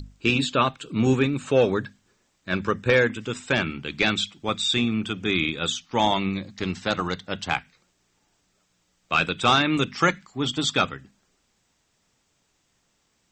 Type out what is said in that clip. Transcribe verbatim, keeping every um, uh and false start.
He stopped moving forward and prepared to defend against what seemed to be a strong Confederate attack. By the time the trick was discovered,